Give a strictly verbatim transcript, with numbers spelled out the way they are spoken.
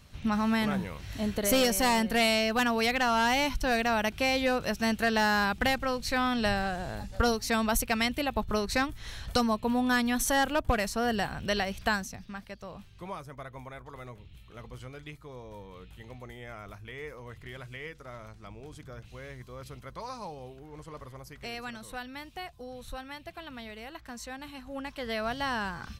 Más o menos. Un año. Entre... Sí, o sea, entre, bueno, voy a grabar esto, voy a grabar aquello, entre la preproducción, la producción básicamente y la postproducción, tomó como un año hacerlo, por eso de la, de la distancia, más que todo. ¿Cómo hacen para componer por lo menos la composición del disco? ¿Quién componía las letras o escribía las letras, la música después y todo eso? ¿Entre todas o una sola persona así que...? Eh, bueno, usualmente, usualmente con la mayoría de las canciones es una que lleva la...